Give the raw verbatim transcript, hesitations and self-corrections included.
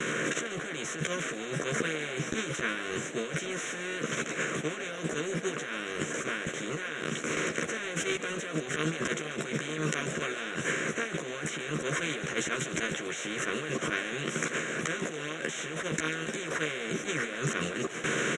圣克里斯多福国会议长摩金斯、帛琉国务部长马提娜。在非邦交国方面的重要贵宾包括了爱国前国会友台小组的主席访问团、德国识货邦议会议员访问。